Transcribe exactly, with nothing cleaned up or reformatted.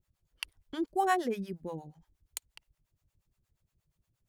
Ŋkua le yibɔ.